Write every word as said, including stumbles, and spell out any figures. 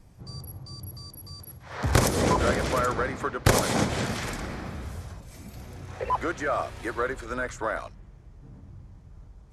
Dragonfire ready for deployment. Good job. Get ready for the next round.